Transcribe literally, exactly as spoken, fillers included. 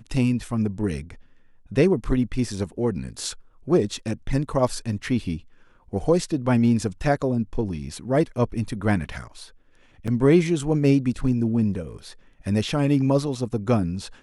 obtained from the brig. They were pretty pieces of ordnance, which, at Pencroft's entreaty, were hoisted by means of tackle and pulleys right up into Granite House. Embrasures were made between the windows, and the shining muzzles of the guns